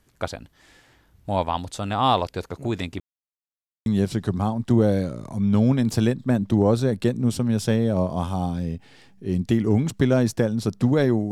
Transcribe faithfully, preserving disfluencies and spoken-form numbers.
pikkasen muovaa, mutta se on ne aallot, jotka kuitenkin i F C København. Du er om nogen en talentmand. Du er også agent nu, som jeg sagde, og, og har en del unge spillere i stallen, så du er jo